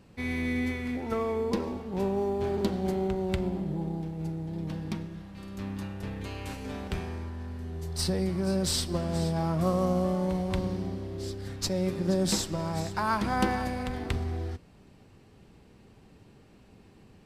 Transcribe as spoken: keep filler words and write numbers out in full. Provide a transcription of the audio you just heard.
Take this, my arms, take this, my eyes.